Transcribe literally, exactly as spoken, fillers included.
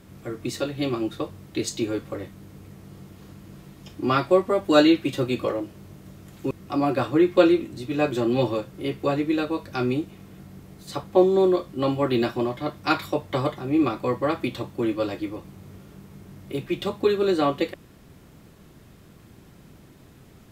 আৰু পিছলে সেই মাংস টেষ্টি হৈ পৰে মাকৰ পৰা পোৱালিৰ পৃথকীকৰণ আমাৰ গাহৰি পোৱালি যিবিলাক জন্ম হয় এই পোৱালিবিলাকক আমি ছাপ্পন্ন নম্বৰ দিনাখন অৰ্থাৎ আঠ সপ্তাহত আমি মাকৰ পৰা পৃথক কৰিব লাগিব এই পৃথক কৰিবলৈ যাওঁতে